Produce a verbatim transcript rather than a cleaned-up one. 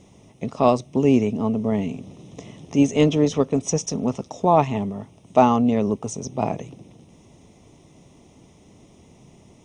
and caused bleeding on the brain. These injuries were consistent with a claw hammer found near Lucas's body.